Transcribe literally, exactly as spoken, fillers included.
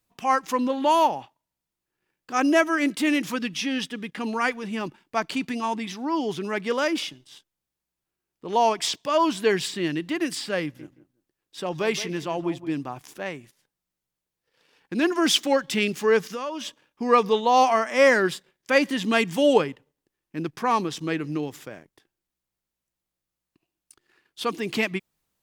apart from the law. God never intended for the Jews to become right with Him by keeping all these rules and regulations. The law exposed their sin. It didn't save them. Salvation has always been by faith. And then verse fourteen, for if those who are of the law are heirs, faith is made void, and the promise made of no effect. Something can't be